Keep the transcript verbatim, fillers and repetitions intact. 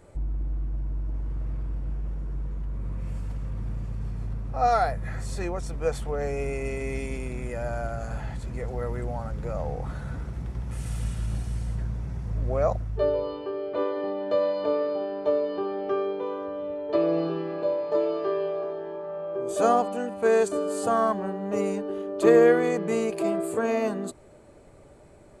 Alright, let's see, what's the best way uh, to get where we want to go? Well, softer past the summer, me and Terry became friends.